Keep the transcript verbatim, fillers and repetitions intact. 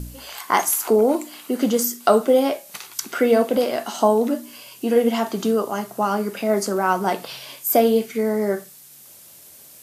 At school, you could just open it, pre-open it at home. You don't even have to do it like while your parents are around. Like, say if you're